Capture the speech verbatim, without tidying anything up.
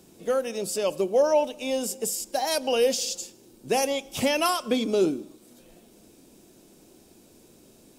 girded himself. The world is established that it cannot be moved.